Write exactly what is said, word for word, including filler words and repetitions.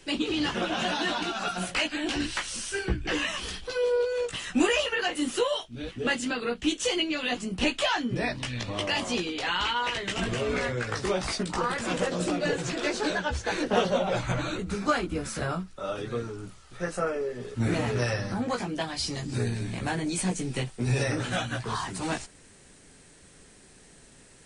맹인이나 물의 힘을 가진 소. 네, 네. 마지막으로 빛의 능력을 가진 백현까지. 네. 아, 이거 수고하셨습니다. 아, 진짜 중간에서 잠깐 쉬었다 갑시다. 누구 아이디어였어요? 아, 이거는 회사에 네. 네. 네. 홍보 담당하시는 네. 네, 많은 이사진들. 네. 아, 정말.